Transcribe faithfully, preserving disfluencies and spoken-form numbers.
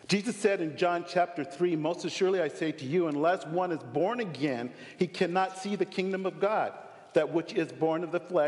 Jesus said in John chapter three, most assuredly I say to you, unless one is born again, he cannot see the kingdom of God. That which is born of the flesh